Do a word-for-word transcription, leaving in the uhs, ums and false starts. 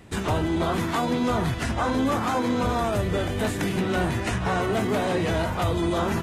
Allah Allah Allah Allah bertasbihlah alam raya Allah.